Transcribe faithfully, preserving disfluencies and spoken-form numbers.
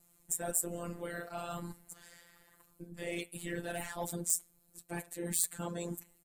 That's the one where um, they hear that a health inspector's coming